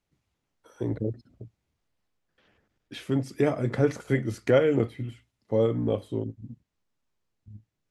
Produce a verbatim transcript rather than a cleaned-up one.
Ein kaltes, ich finde es, ja, ein kaltes Getränk ist geil, natürlich. Vor allem nach so.